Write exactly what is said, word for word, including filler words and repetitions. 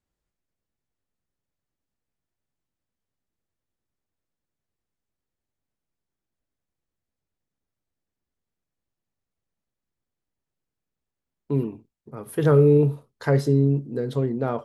嗯啊，非常开心能从你那